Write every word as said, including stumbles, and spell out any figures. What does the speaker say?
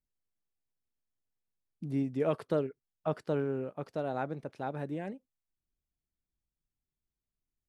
دي دي اكتر اكتر اكتر العاب انت بتلعبها دي يعني؟